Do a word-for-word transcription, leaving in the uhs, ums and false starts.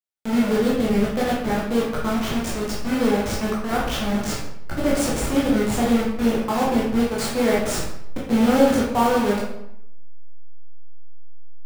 Only believing in the benefit of conscienceless rules and corruptions could have succeeded in setting free all the evil spirits if the millions of followers